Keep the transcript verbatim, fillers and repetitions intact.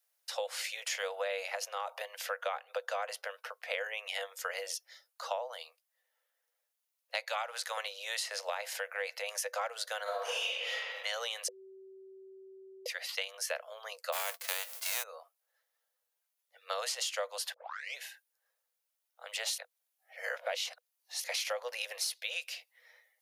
whole future away has not been forgotten, but God has been preparing him for his calling. That God was going to use his life for great things, that God was going to lead millions through things that only God could do. And Moses struggles to breathe. I'm just, I struggle to even speak.